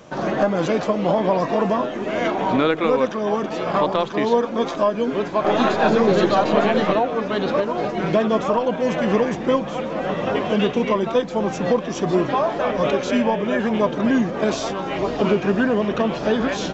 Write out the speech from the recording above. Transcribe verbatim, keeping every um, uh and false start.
En men zei van, we gaan van La Corba. Naar de Klauwert. Fantastisch. Naar het stadion. Ik denk dat vooral een positieve rol speelt in de totaliteit van het supportersgebeuren. Want ik zie wat beleving dat er nu is op de tribune van de Kampvijvers.